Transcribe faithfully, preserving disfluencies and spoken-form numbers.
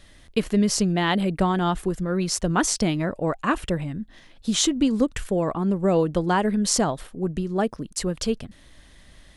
If the missing man had gone off with Maurice the Mustanger or after him, he should be looked for on the road the latter himself would be likely to have taken.